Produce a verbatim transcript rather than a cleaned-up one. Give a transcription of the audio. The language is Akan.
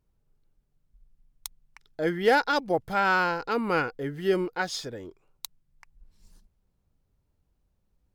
Awia abɔ paa ama ewiem ahyerɛn.